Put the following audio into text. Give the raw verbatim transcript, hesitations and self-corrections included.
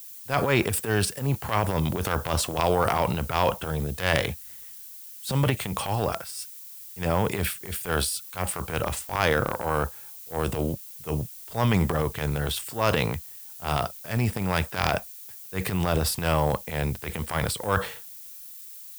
That way, if there's any problem with our bus while we're out and about during the day, somebody can call us. You know, if if there's, God forbid, a fire or or the the plumbing broke and there's flooding, uh, anything like that, they can let us know and they can find us. Or